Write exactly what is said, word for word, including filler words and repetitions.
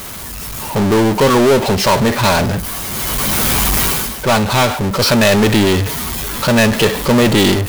ผมดูก็รู้ว่าผมสอบไม่ผ่านนะกลางภาคผมก็คะแนนไม่ดีคะแนนเก็บก็ไม่ดี